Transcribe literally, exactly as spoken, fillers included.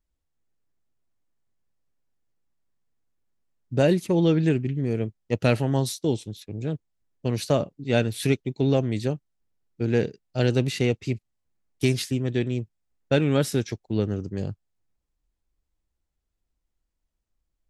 Belki olabilir, bilmiyorum. Ya performanslı da olsun istiyorum canım. Sonuçta yani sürekli kullanmayacağım. Böyle arada bir şey yapayım. Gençliğime döneyim. Ben üniversitede çok kullanırdım ya.